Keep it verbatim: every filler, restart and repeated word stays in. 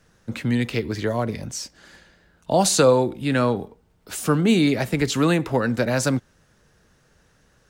and communicate with your audience. Also, you know, for me, I think it's really important that as I'm